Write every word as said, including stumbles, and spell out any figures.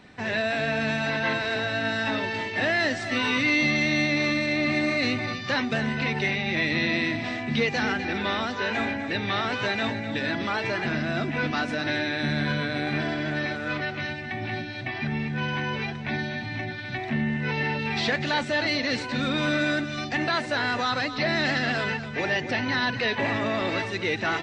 ጌታን ለማዘነው ለማዘነው ለማዘነው ለማዘነው ሸክላ ሰሪ ድስቱን እንዳሳባ በጀው ሁለተኛ አድርጎ ጌታ